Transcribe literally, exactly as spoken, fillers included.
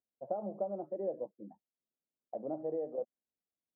Estábamos buscando una serie de cocinas. Alguna serie de cocinas.